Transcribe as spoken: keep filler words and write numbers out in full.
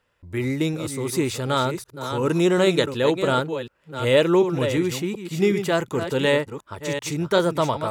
Building असोसिएशनान खर निर्णय घेतल्या उपरांत हेर लोक म्हजेविशीं कितें विचार करतले हाची चिंता जाता म्हाका.